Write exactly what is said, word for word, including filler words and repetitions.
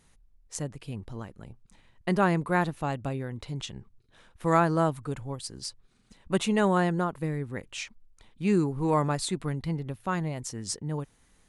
said the king politely, "and I am gratified by your intention, for I love good horses. But you know I am not very rich. You, who are my superintendent of finances, know it